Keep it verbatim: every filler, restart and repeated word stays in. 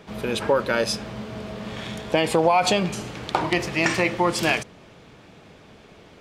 Finished pork, guys. Thanks for watching. We'll get to the intake ports next.